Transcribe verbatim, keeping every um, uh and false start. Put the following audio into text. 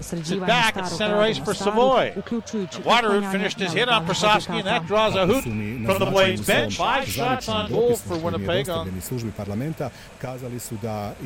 Back at center ice for Savoy. Waterroot finished his hit on Prosovsky, and that draws a hoot from the Blades bench. Five shots on goal for Winnipeg.